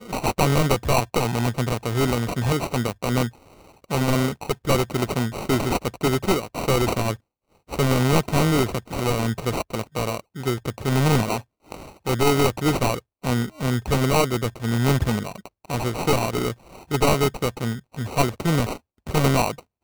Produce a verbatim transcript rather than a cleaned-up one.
spännande att prata om och man kan prata hur länge som helst om detta, men om man kopplar det till liksom fysisk aktivitet så är det så här, för många kan det ju faktiskt vara en tröskel att bara luta promenaderna. Och då vet vi så här, en, en promenad är bättre än ingen promenad. Alltså så är det ju. Det är där vi tror att en, en halvtimmes promenad